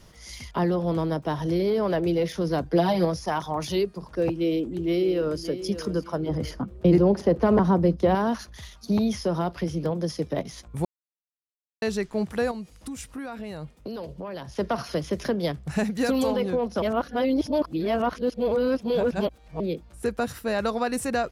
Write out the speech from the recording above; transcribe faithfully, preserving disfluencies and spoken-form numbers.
Alors on en a parlé, on a mis les choses à plat et on s'est arrangé pour qu'il ait, il ait euh, ce titre de premier échevin. Et donc c'est Tamara Beccard qui sera présidente de C P S. Est complet, on ne touche plus à rien. Non, voilà, c'est parfait, c'est très bien. bien Tout le monde mieux. est content. Il y avoir réuni, il y avoir de C'est parfait. Alors on va laisser la